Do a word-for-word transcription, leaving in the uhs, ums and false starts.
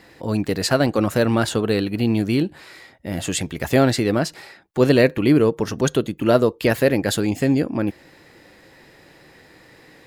o interesada en conocer más sobre el Green New Deal, eh, sus implicaciones y demás, puede leer tu libro, por supuesto, titulado ¿Qué hacer en caso de incendio? Mani-